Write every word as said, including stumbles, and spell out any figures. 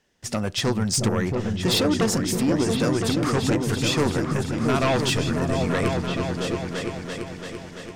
on a children's story, the show doesn't feel as though it's appropriate for children. Not all children, at any rate.